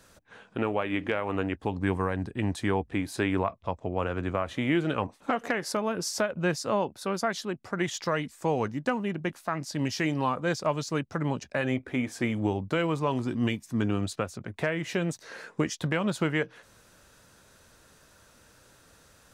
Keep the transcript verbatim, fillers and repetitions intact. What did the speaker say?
and away you go, and then you plug the other end into your P C, laptop, or whatever device you're using it on. Okay, so let's set this up. So it's actually pretty straightforward. You don't need a big fancy machine like this. Obviously, pretty much any P C will do as long as it meets the minimum specifications, which, to be honest with you,